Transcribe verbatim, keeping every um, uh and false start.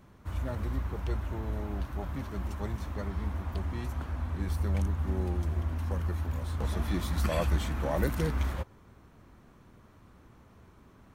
Și ne-am gândit că pentru copii, pentru părinții care vin cu copii, este un lucru foarte frumos. O să fie și instalate și toalete.